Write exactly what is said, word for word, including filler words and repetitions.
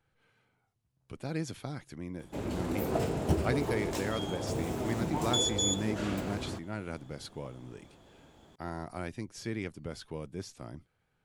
But that is a fact. I mean, it, I think they, they are the best team. I mean, I think last season maybe Manchester United had the best squad in the league. Uh, and I think City have the best squad this time.